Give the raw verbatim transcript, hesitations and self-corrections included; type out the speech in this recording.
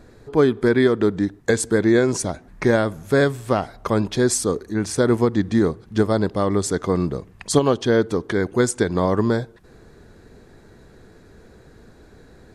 Dopo il periodo di esperienza che aveva concesso il servo di Dio Giovanni Paolo secondo, sono certo che queste norme